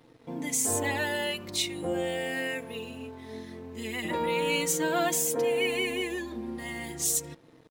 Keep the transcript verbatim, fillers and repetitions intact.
The sanctuary, there is a stillness.